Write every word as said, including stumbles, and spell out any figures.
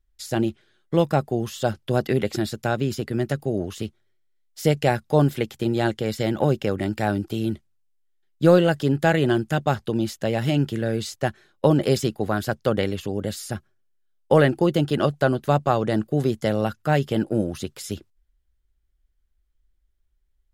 Afganistanissani lokakuussa tuhatyhdeksänsataaviisikymmentäkuusi sekä konfliktin jälkeiseen oikeudenkäyntiin. Joillakin tarinan tapahtumista ja henkilöistä on esikuvansa todellisuudessa. Olen kuitenkin ottanut vapauden kuvitella kaiken uusiksi.